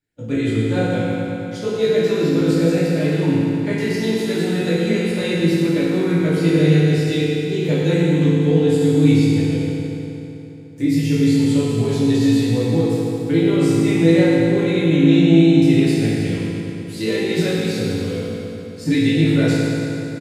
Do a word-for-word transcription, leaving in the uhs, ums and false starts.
По результатам, что мне хотелось бы рассказать о нем, хотя с ним связаны такие обстоятельства, которые, по всей вероятности, никогда не будут полностью выяснены. тысяча восемьсот восемьдесят седьмой год принес длинный ряд более или менее интересных дел. Все они записаны мною. Среди них раз